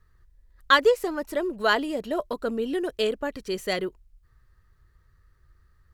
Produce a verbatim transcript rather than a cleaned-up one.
అదే సంవత్సరం గ్వాలియర్లో ఒక మిల్లును ఏర్పాటు చేశారు.